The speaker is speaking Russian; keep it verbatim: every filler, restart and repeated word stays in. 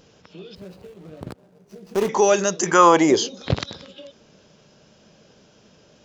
прикольно ты говоришь